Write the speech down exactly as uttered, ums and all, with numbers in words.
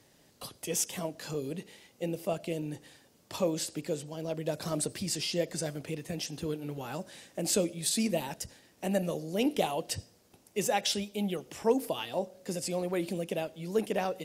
discount code in the fucking post because wine library dot com is a piece of shit because I haven't paid attention to it in a while. And so you see that, and then the link out is actually in your profile because that's the only way you can link it out. You link it out,